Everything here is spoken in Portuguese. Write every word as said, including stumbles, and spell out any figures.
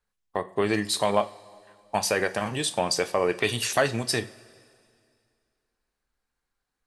Qualquer coisa ele descola- consegue até um desconto. Você fala ali, porque a gente faz muito serviço.